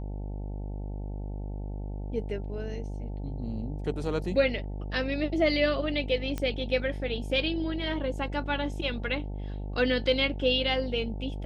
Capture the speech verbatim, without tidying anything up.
¿Qué te puedo decir? Uh-huh. ¿Qué te sale a ti? Bueno, a mí me salió una que dice que ¿qué preferís? ¿Ser inmune a la resaca para siempre o no tener que ir al dentista